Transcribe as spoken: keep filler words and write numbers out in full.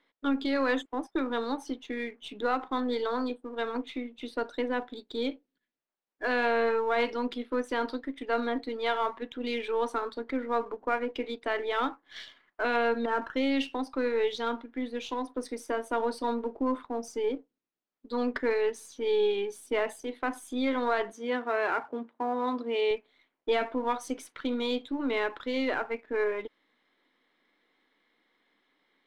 OK, ouais, je pense que vraiment si tu tu dois apprendre les langues, il faut vraiment que tu tu sois très appliqué. Heu, ouais, donc il faut c'est un truc que tu dois maintenir un peu tous les jours. C'est un truc que je vois beaucoup avec l'italien. Heu, mais après, je pense que j'ai un peu plus de chance parce que ça ça ressemble beaucoup au français. Donc heu, c'est c'est assez facile, on va dire, heu, à comprendre et et à pouvoir s'exprimer et tout. Mais après avec, heu